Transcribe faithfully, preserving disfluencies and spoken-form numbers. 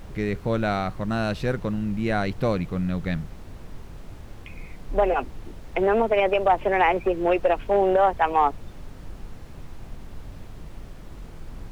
que dejó la jornada de ayer con un día histórico en Neuquén. Bueno, no hemos tenido tiempo de hacer un análisis muy profundo, estamos